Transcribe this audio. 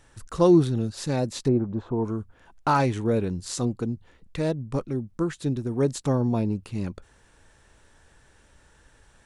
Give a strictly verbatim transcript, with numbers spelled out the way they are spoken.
With clothes in a sad state of disorder, eyes red and sunken, Tad Butler burst into the Red Star mining camp.